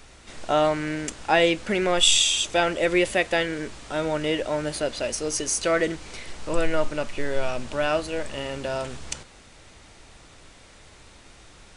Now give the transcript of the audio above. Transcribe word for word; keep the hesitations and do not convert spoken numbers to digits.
Um, I pretty much found every effect I, I wanted on this website. So let's get started. Go ahead and open up your um, browser and um,